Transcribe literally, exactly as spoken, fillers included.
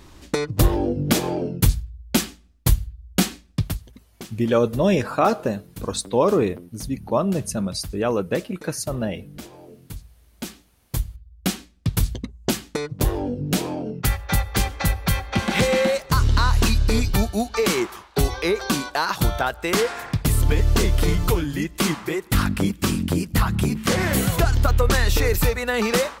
Біля одної хати, просторої, з віконницями, стояло декілька саней.